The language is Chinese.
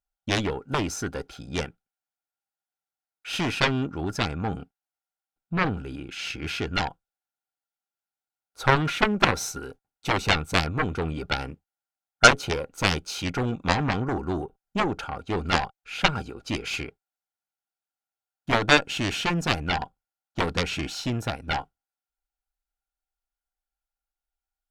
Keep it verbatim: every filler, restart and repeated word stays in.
也有类似的体验。世生如在梦，梦里时是闹。从生到死，就像在梦中一般，而且在其中忙忙碌碌，又吵又闹，煞有介事。有的是身在闹，有的是心在闹。